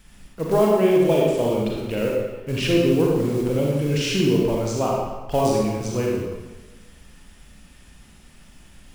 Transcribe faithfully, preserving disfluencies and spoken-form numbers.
A broad ray of light fell into the garret, and showed the workman with an unfinished shoe upon his lap, pausing in his labor.